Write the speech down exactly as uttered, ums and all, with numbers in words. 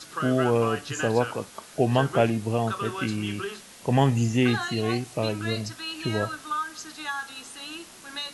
pour, heu, pour savoir quoi comment calibrer en fait et comment viser et tirer par exemple, tu vois?